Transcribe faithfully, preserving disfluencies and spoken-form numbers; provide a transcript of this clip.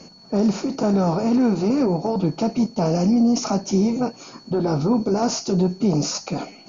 Elle fut alors élevée au rang de capitale administrative de la voblast de Pinsk.